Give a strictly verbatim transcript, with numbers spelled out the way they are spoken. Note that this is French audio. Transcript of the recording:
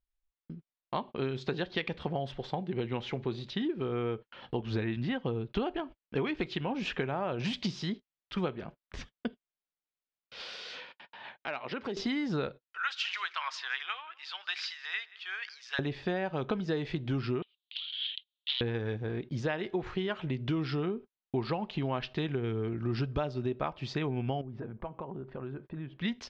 Hein, euh, c'est-à-dire qu'il y a quatre-vingt-onze pour cent d'évaluation positive, euh, donc vous allez me dire, euh, tout va bien. Et oui, effectivement, jusque-là, jusqu'ici, tout va bien. Alors, je précise, le studio étant assez réglo, ils ont décidé qu'ils allaient faire, comme ils avaient fait deux jeux, euh, ils allaient offrir les deux jeux aux gens qui ont acheté le, le jeu de base au départ, tu sais, au moment où ils n'avaient pas encore fait le, fait le split.